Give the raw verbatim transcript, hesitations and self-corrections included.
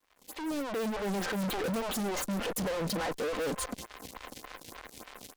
Stealing Baby is going to eventually sneak its way into my favorites.